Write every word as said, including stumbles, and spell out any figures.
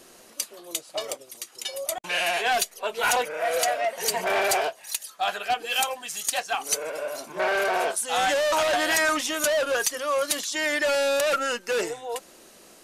ياك اطلع لك هذا الغمز غير امي سكسه شخصيه ودري وشبابه تلوذ الشيله بالدين